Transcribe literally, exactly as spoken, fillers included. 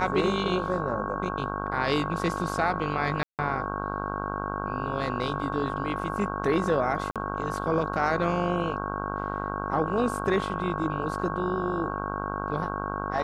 Sabe... Não vê nada. Sim. Aí, não sei se tu sabe, mas na... no Enem de dois mil e vinte e três, eu acho, eles colocaram alguns trechos de, de música do... do